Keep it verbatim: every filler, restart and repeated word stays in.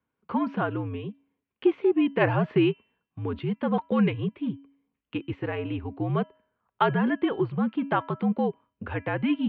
لاکھوں سالوں میں کسی بھی طرح سے مجھے توقع نہیں تھی کہ اسرائیلی حکومت عدالت عظمیٰ کی طاقتوں کو گھٹا دے گی۔